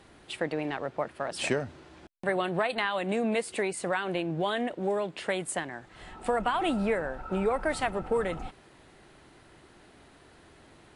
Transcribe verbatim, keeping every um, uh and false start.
for doing that report for us. Sure. Everyone, right now, a new mystery surrounding One World Trade Center. For about a year, New Yorkers have reported